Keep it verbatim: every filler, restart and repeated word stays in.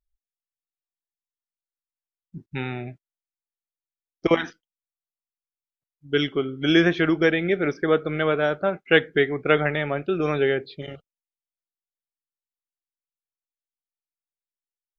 हम्म। तो इस- बिल्कुल दिल्ली से शुरू करेंगे, फिर उसके बाद तुमने बताया था ट्रैक पे कि उत्तराखंड या हिमाचल दोनों जगह अच्छी हैं।